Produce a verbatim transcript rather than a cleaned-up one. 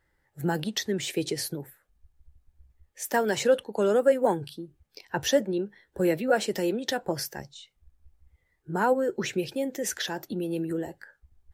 w magicznym świecie snów. Stał na środku kolorowej łąki, a przed nim pojawiła się tajemnicza postać. Mały, uśmiechnięty skrzat imieniem Julek.